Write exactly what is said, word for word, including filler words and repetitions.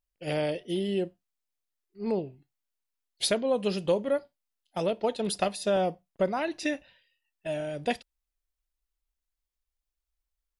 Е, і, ну, все було дуже добре, але потім стався пенальті. Е, дехто